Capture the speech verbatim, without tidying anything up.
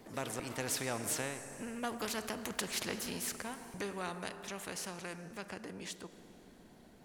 Bardzo interesujące. Małgorzata Buczek-Śledzińska. Byłam profesorem w Akademii Sztuk